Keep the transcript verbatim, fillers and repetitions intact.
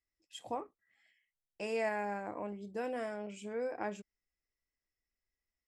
je crois. Et euh, on lui donne un jeu à jouer.